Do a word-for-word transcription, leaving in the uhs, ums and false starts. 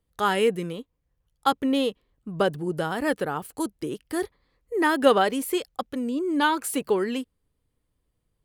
قائد نے اپنے بدبودار اطراف کو دیکھ کر ناگواری سے اپنی ناک سکوڑ لی۔